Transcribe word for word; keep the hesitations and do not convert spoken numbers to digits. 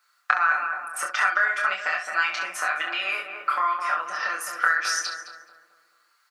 Um, September twenty-fifth, nineteen seventy, Coral killed his first